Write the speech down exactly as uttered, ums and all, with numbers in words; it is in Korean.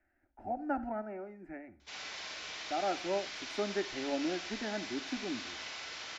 겁나 불안해요 인생. 따라서 직선제 대원을 최대한 늦추든지